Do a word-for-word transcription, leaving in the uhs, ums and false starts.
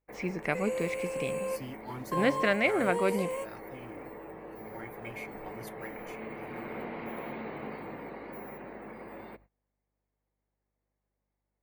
с языковой точки зрения. С одной стороны, новогодний